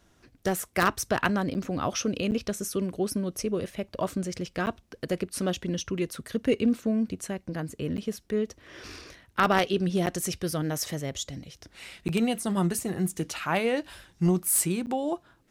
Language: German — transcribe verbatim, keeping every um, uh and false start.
Das gab es bei anderen Impfungen auch schon ähnlich, dass es so einen großen Nocebo-Effekt offensichtlich gab. Da gibt es zum Beispiel eine Studie zur Grippeimpfung, die zeigt ein ganz ähnliches Bild. Aber eben hier hat es sich besonders verselbstständigt. Wir gehen jetzt noch mal ein bisschen ins Detail. Nocebo,